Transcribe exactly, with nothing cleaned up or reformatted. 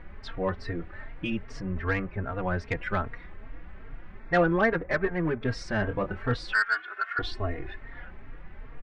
for to eat and drink and otherwise get drunk. Now, in light of everything we've just said about the first servant or the first slave,